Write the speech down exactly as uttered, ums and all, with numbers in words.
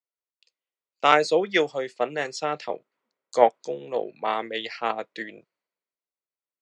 大嫂要去粉嶺沙頭角公路馬尾下段